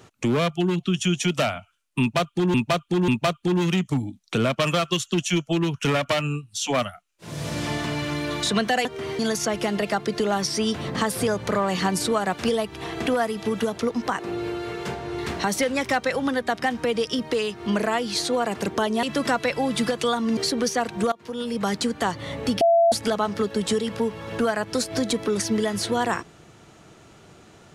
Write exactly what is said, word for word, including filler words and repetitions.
dua puluh tujuh juta empat puluh empat puluh empat puluh ribu delapan ratus tujuh puluh delapan suara. Sementara menyelesaikan rekapitulasi hasil perolehan suara Pileg dua ribu dua puluh empat. Hasilnya K P U menetapkan P D I P meraih suara terbanyak. Itu K P U juga telah sebesar dua puluh lima juta tiga ratus delapan puluh tujuh ribu dua ratus tujuh puluh sembilan suara.